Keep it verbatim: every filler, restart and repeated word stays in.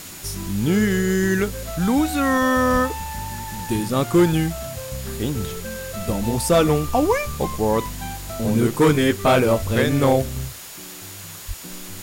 Nul. Loser. Des inconnus. Cringe. Dans mon salon. Ah oui? Awkward. On ne connaît pas leur prénom.